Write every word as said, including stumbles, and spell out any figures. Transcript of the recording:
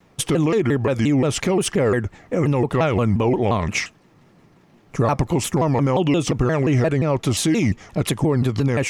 later by the U S Coast Guard at an Oak Island boat launch. Tropical storm Imelda is apparently heading out to sea. That's according to the National